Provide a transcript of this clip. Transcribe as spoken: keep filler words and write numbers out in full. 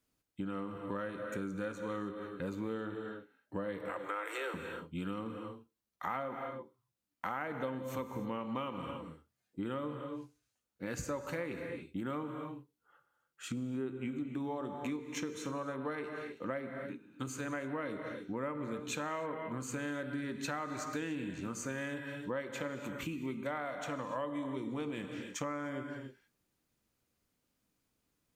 You know, right? Because that's where, that's where, right? I'm not him. You know, I, I don't fuck with my mama. You know, that's okay. You know, she, you can do all the guilt trips and all that, right? Right? You know what I'm saying? Like, right. When I was a child, you know what I'm saying? I did childish things. You know what I'm saying? Right? Trying to compete with God, trying to argue with women, trying.